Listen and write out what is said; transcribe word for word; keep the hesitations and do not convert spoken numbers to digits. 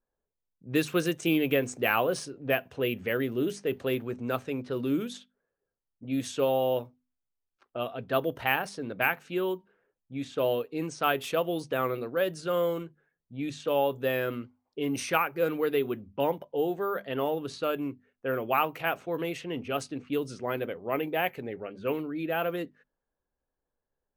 This was a team against Dallas that played very loose. They played with nothing to lose. You saw a, a double pass in the backfield. You saw inside shovels down in the red zone. You saw them in shotgun where they would bump over, and all of a sudden they're in a wildcat formation, and Justin Fields is lined up at running back, and they run zone read out of it.